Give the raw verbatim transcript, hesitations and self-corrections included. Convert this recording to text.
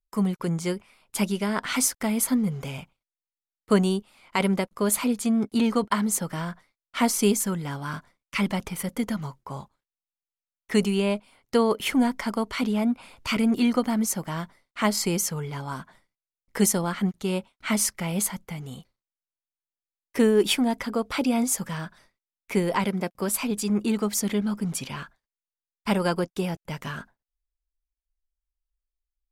꿈을 꾼즉 자기가 하숫가에 섰는데 보니 아름답고 살진 일곱 암소가 하수에서 올라와 갈밭에서 뜯어먹고 그 뒤에 또 흉악하고 파리한 다른 일곱 암소가 하수에서 올라와 그 소와 함께 하숫가에 섰더니 그 흉악하고 파리한 소가 그 아름답고 살진 일곱 소를 먹은지라 바로가 곧 깨었다가